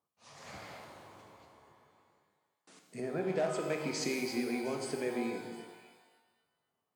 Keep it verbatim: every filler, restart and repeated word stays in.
Yeah, maybe that's what Mickey sees. He, he wants to maybe